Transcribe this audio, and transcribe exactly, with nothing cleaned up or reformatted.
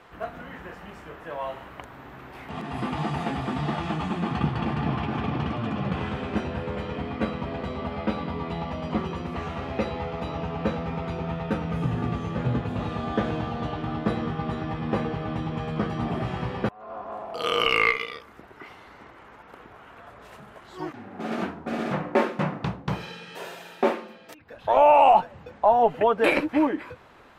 Tačno viš da je smislio cijelo album. O, o, vode, fuj!